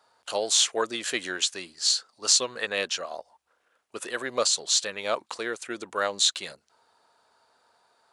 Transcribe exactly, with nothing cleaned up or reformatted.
Tall, swarthy figures these, lissom and agile, with every muscle standing out clear through the brown skin.